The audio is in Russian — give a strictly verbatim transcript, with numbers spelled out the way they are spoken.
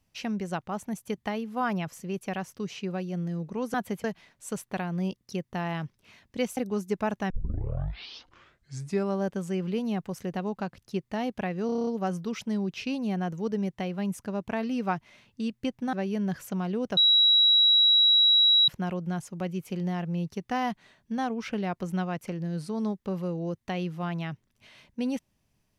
чем безопасности Тайваня в свете растущей военной угрозы со стороны Китая. Пресс-секретарь Госдепартамента сделал это заявление после того, как Китай провел воздушные учения над водами Тайваньского пролива и пятнадцать военных самолетов Народно-освободительной армии Китая нарушили опознавательную зону ПВО Тайваня. Министр